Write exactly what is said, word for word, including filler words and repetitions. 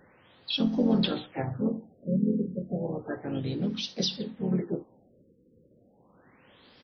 Són comuns els casos que un modificador d'atac en Linux és fet públic.